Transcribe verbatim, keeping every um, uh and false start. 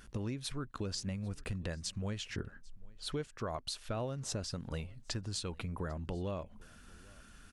The leaves were glistening with condensed moisture. Swift drops fell incessantly to the soaking ground below.